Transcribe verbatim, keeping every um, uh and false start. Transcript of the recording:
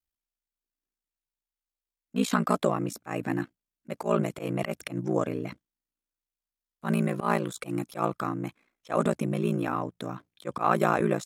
Nishan katoamispäivänä me kolme teimme retken vuorille. Panimme vaelluskengät jalkaamme ja odotimme linja-autoa, joka ajaa ylös